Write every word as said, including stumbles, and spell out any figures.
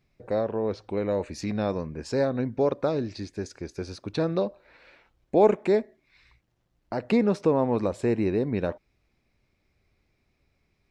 carro, escuela, oficina, donde sea, no importa, el chiste es que estés escuchando, porque aquí nos tomamos la serie de Miraculous.